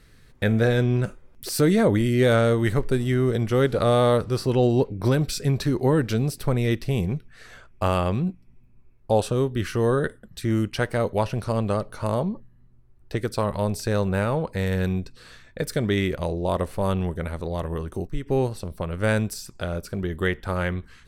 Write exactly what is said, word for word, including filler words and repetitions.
And then, so yeah, we uh, we hope that you enjoyed uh, this little glimpse into Origins twenty eighteen. Um, also, be sure to check out washington con dot com. Tickets are on sale now, and it's going to be a lot of fun. We're going to have a lot of really cool people, some fun events. Uh, it's going to be a great time.